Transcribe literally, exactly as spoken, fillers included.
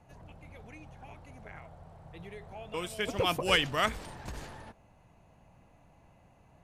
What are you talking about? And you didn't call. Go stitch on my boy, bruh.